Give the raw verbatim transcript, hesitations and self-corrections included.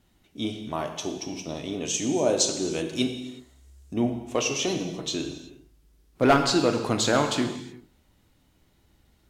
i maj to tusind og enogtyve og er altså blevet valgt ind nu for Socialdemokratiet. Hvor lang tid var du konservativ?